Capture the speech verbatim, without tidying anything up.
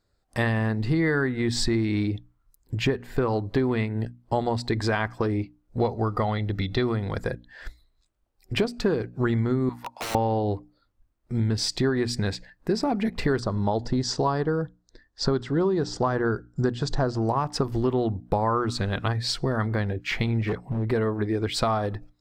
And here you see JITFill doing almost exactly what we're going to be doing with it. Just to remove all mysteriousness, this object here is a multi-slider. So it's really a slider that just has lots of little bars in it. And I swear I'm going to change it when we get over to the other side.